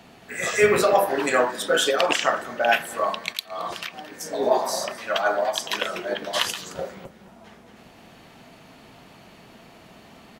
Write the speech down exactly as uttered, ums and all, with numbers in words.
It, it was awful, you know, especially I was trying to come back from um, a loss. You know, I lost, you know, I had lost.